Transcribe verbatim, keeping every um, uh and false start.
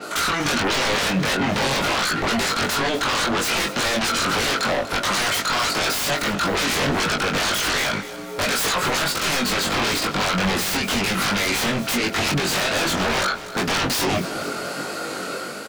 Through the wheel and Benton Boulevard, when the patrol car was hit by another vehicle, the crash caused a second collision with a pedestrian. And the Southwest Kansas Police Department is seeking information. J P Bissett has more. The Dempsey.